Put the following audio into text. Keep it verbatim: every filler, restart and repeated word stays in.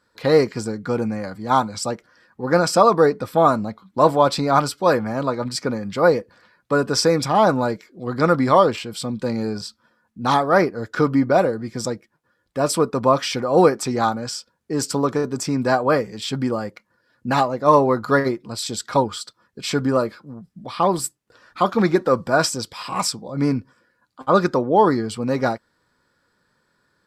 okay because they're good and they have Giannis. Like, we're going to celebrate the fun. Like, love watching Giannis play, man. Like, I'm just going to enjoy it. But at the same time, like, we're going to be harsh if something is not right or could be better, because, like, that's what the Bucks should owe it to Giannis, is to look at the team that way. It should be like, not like, oh, we're great, let's just coast. It should be like, how's how can we get the best as possible? I mean, I look at the Warriors when they got